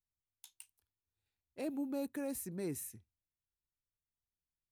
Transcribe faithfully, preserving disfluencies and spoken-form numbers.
Emume Ekeresimesi.